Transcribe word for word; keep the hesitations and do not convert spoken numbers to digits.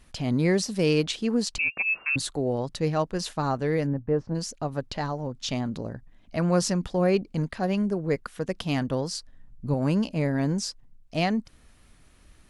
Ten years of age, he was taken from school to help his father in the business of a tallow chandler and was employed in cutting the wick for the candles, going errands, and